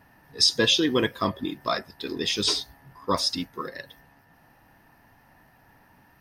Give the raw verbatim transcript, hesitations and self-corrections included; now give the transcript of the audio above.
especially when accompanied by the delicious, crusty bread.